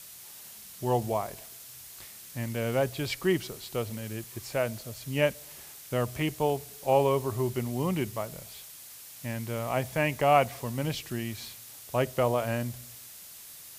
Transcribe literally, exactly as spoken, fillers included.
worldwide. And uh, that just grieves us, doesn't it? it? It saddens us. And yet, there are people all over who have been wounded by this. And uh, I thank God for ministries like Bella and